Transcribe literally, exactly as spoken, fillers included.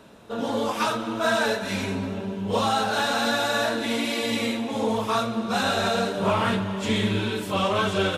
محمد وآل محمد وعجل فرجا